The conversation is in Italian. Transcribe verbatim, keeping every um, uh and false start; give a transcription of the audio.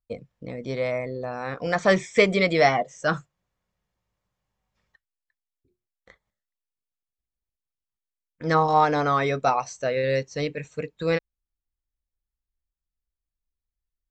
Sì, devo dire il- una salsedine diversa. No, no, no, io basta, io le lezioni per fortuna.